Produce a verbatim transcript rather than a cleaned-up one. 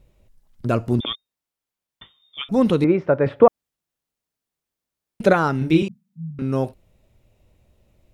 dal punto, dal punto di vista testuale entrambi hanno